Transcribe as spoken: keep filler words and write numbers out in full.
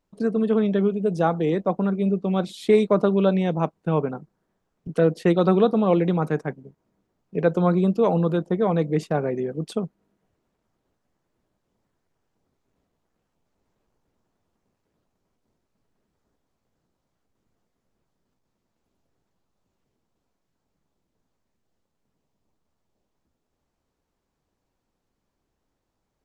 পরবর্তীতে তুমি যখন ইন্টারভিউ দিতে যাবে তখন আর কিন্তু তোমার সেই কথাগুলো নিয়ে ভাবতে হবে না। তা সেই কথাগুলো তোমার অলরেডি মাথায় থাকবে। এটা তোমাকে কিন্তু অন্যদের থেকে অনেক বেশি আগায় দিবে, বুঝছো?